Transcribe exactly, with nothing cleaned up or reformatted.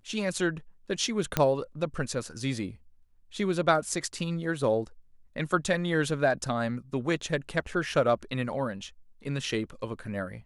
She answered that she was called the Princess Zizi. She was about sixteen years old, and for ten years of that time the witch had kept her shut up in an orange, in the shape of a canary.